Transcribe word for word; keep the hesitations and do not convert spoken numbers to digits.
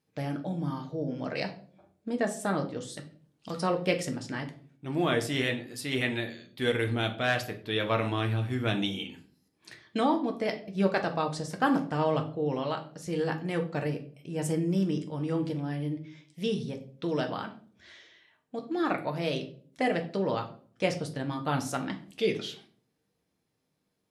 omaa huumoria. Mitä sä sanot, Jussi? Oletko ollut keksimässä näitä? No mua ei siihen, siihen työryhmään päästetty ja varmaan ihan hyvä niin. No, mutta joka tapauksessa kannattaa olla kuulolla, sillä Neukkari ja sen nimi on jonkinlainen vihje tulevaan. Mutta Marko, hei, tervetuloa keskustelemaan kanssamme. Kiitos.